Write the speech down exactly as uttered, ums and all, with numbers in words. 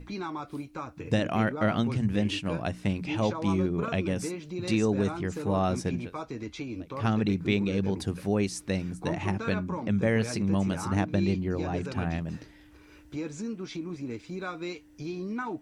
that are, are unconventional, I think, help you, I guess, deal with your flaws, and like comedy being able to voice things that happen, embarrassing moments that happened in your lifetime. And